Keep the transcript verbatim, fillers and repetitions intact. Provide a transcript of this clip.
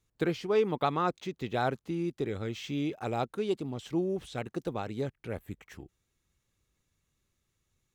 ترٛیٚشوَے مقامات چھِ تجارتی تہٕ رہٲئشی علاقہٕ ییٚتہِ مصروٗف سڑکہٕ تہٕ واریٛاہ ٹریفک چھُ۔